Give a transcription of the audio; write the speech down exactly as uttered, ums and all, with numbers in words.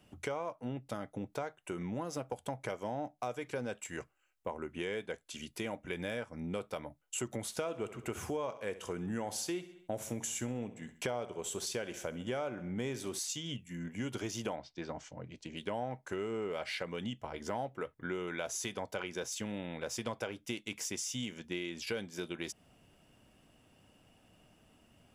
cas ont un contact moins important qu'avant avec la nature, par le biais d'activités en plein air notamment. Ce constat doit toutefois être nuancé en fonction du cadre social et familial, mais aussi du lieu de résidence des enfants. Il est évident qu'à Chamonix, par exemple, le, la sédentarisation, la sédentarité excessive des jeunes, des adolescents,